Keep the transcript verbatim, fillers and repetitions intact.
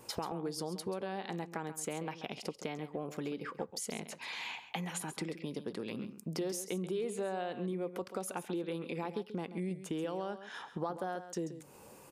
Het zal ongezond worden en dan kan het zijn dat je echt op het einde gewoon volledig op bent. En dat is natuurlijk niet de bedoeling. Dus in deze nieuwe podcastaflevering ga ik met u delen wat dat de